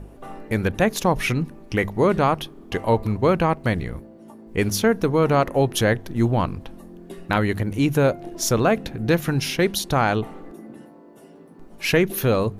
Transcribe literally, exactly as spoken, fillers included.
In the text option, click Word Art to open Word Art menu. Insert the Word Art object you want. Now you can either select different shape style, shape fill,